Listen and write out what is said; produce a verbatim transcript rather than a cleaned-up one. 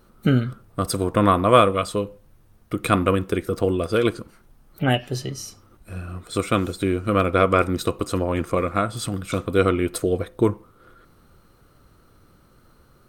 Mm. Att så fort någon annan värvar så då kan de inte riktigt hålla sig liksom. Nej, precis. Eh, för så kändes det ju, jag menar det här värvningsstoppet som var inför den här säsongen, känns som att det höll ju två veckor.